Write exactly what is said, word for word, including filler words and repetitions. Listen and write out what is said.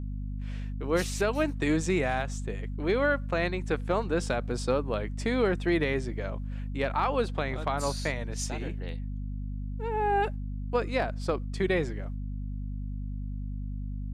We're so enthusiastic. We were planning to film this episode like two or three days ago. Yet I was playing That's Final Fantasy. Saturday. Uh, well, yeah. So two days ago.